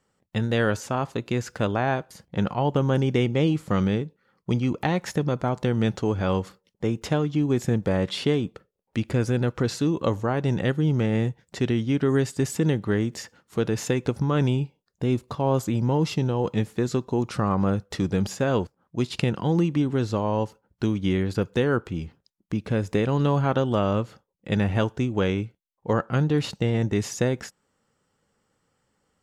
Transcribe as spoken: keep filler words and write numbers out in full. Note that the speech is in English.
and their esophagus collapsed and all the money they made from it, when you ask them about their mental health, they tell you it's in bad shape. Because in the pursuit of riding every man till their uterus disintegrates for the sake of money, they've caused emotional and physical trauma to themselves, which can only be resolved through years of therapy. Because they don't know how to love in a healthy way or understand this sex